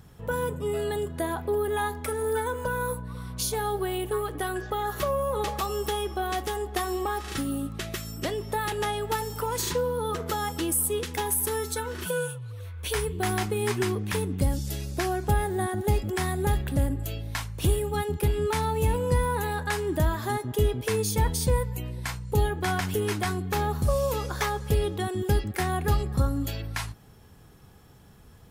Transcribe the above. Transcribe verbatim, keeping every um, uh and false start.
Bất mình ta u la kalamau sao về ru đằng pa hu om dây ba dan tang mati ngân ta nay wan ko shu ba isi kasur jong phi phi ba be ru phi dem por ba la lek na laklen phi wan kan mau yang nga anda haki phi shak shat por ba phi dang pa hu ha phi don lut ka rong phang